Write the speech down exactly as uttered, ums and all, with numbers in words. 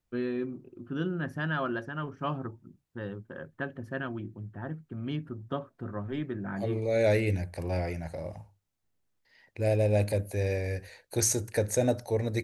فضلنا سنة ولا سنة وشهر في في في تالتة ثانوي، وانت عارف كمية الضغط الرهيب اللي عليك. الله يعينك، الله يعينك، اه. لا لا لا، كانت آه، قصة كانت سنة كورونا دي